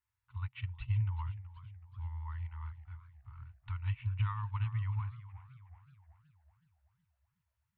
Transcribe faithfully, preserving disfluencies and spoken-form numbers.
collection tin or, or you know, a, a donation jar or whatever you want.